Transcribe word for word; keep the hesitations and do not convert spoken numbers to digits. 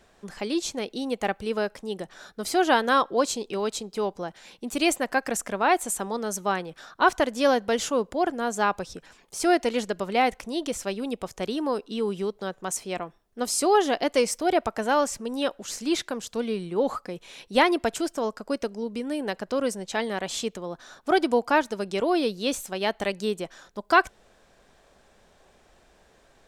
Меланхоличная и неторопливая книга, но все же она очень и очень теплая. Интересно, как раскрывается само название. Автор делает большой упор на запахи. Все это лишь добавляет книге свою неповторимую и уютную атмосферу. Но все же эта история показалась мне уж слишком, что ли, легкой. Я не почувствовала какой-то глубины, на которую изначально рассчитывала. Вроде бы у каждого героя есть своя трагедия, но как